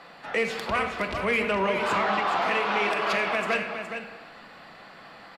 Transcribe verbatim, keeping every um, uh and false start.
is trapped between the ropes. Are you kidding me? The champ has been